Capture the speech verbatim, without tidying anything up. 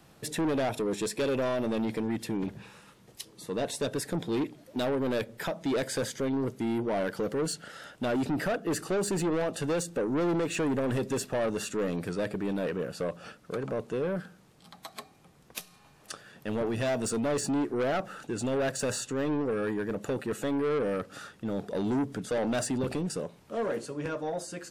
Just tune it afterwards. Just get it on and then you can retune. So that step is complete. Now we're going to cut the excess string with the wire clippers. Now you can cut as close as you want to this, but really make sure you don't hit this part of the string because that could be a nightmare. So right about there. And what we have is a nice neat wrap. There's no excess string where you're going to poke your finger or, you know, a loop. It's all messy looking. So all right, so we have all six